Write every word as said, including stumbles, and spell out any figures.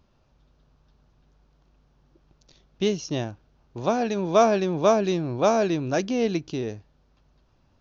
песня валим валим валим валим на гелике